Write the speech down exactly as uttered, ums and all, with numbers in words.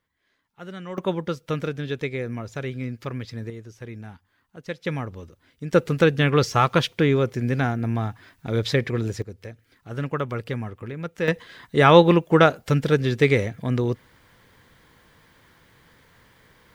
ಅದನ್ನು ನೋಡ್ಕೊಬಿಟ್ಟು ತಂತ್ರಜ್ಞರ ಜೊತೆಗೆ ಮಾಡಿ ಸರ್ ಹಿಂಗೆ ಇನ್ಫಾರ್ಮೇಷನ್ ಇದೆ, ಇದು ಸರಿನಾ, ಅದು ಚರ್ಚೆ ಮಾಡ್ಬೋದು. ಇಂಥ ತಂತ್ರಜ್ಞಾನಗಳು ಸಾಕಷ್ಟು ಇವತ್ತಿನ ದಿನ ನಮ್ಮ ವೆಬ್ಸೈಟ್ಗಳಲ್ಲಿ ಸಿಗುತ್ತೆ. ಅದನ್ನು ಕೂಡ ಬಳಕೆ ಮಾಡ್ಕೊಳ್ಳಿ. ಮತ್ತು ಯಾವಾಗಲೂ ಕೂಡ ತಂತ್ರಜ್ಞರ ಜೊತೆಗೆ ಒಂದು